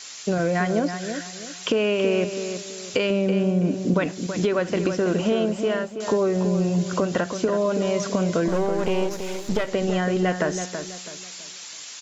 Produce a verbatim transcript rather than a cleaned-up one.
nueve años, que eh, bueno, llegó al servicio de urgencias con contracciones, con dolores, ya tenía dilatación.